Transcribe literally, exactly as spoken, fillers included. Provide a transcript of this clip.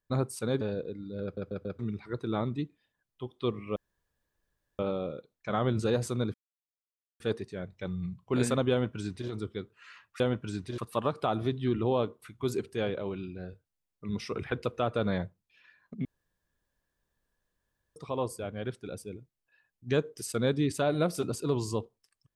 انها السنه دي ال- من الحاجات اللي عندي دكتور كان عامل زيها السنه اللي فاتت، يعني كان كل سنه ايوه. بيعمل برزنتيشنز وكده، بيعمل برزنتيشن. فاتفرجت على الفيديو اللي هو في الجزء بتاعي او ال- المشروع الحته بتاعتي انا يعني. خلاص يعني عرفت الاسئله. جت السنه دي سال نفس الاسئله بالظبط.